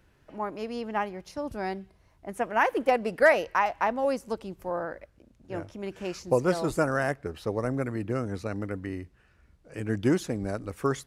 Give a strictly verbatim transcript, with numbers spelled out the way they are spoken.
Or maybe even out of your children and stuff. And I think that'd be great. I, I'm always looking for, you know, yeah. communication well, skills. Well, this is interactive. So what I'm going to be doing is I'm going to be introducing that. The first